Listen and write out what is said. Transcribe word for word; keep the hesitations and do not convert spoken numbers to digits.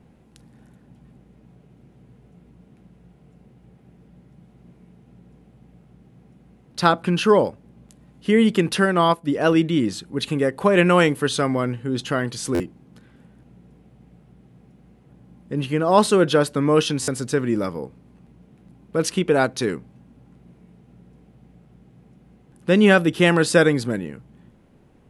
Top control. Here you can turn off the L E Ds, which can get quite annoying for someone who is trying to sleep. And you can also adjust the motion sensitivity level. Let's keep it at two. Then you have the camera settings menu.